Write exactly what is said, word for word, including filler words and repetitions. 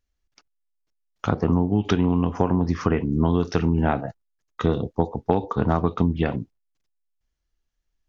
Cada núvol tenia una forma diferent, no determinada, que, a poc a poc, anava canviant.